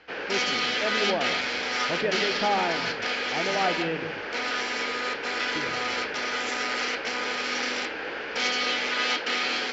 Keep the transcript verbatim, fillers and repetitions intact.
Listen, everyone, hope you had a great time. I know I did.